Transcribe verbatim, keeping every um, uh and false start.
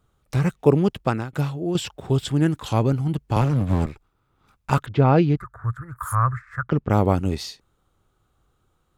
ترک كورمُت پناہ گاہ اوس كھوژوٕنین خوابن ہُند پالن وول ، اكھ جاے ییتہِ كھوژوٕنہِ خواب شكل پراوان ٲسۍ ۔